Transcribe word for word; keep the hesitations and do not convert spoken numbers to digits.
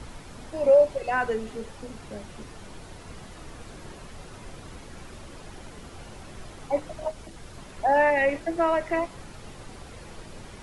Furou o telhado, a gente vai tudo certo. Aí você fala, é, aí você fala, cara.